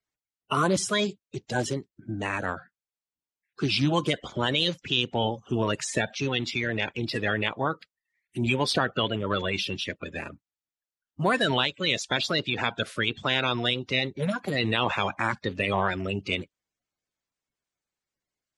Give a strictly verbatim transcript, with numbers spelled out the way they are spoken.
Honestly, it doesn't matter. Because you will get plenty of people who will accept you into your net, into their network, and you will start building a relationship with them. More than likely, especially if you have the free plan on LinkedIn, you're not going to know how active they are on LinkedIn